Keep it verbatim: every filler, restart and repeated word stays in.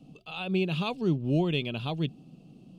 I mean, how rewarding and how re-